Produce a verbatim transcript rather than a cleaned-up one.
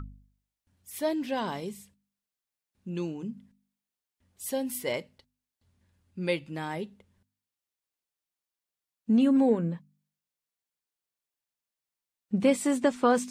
sunrise, noon, sunset, midnight, new moon. This is the first